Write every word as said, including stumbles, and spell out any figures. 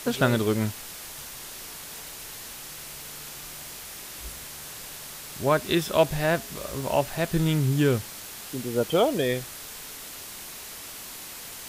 Das lange drücken. What is of, hap of happening here? Synthesizer? Nee.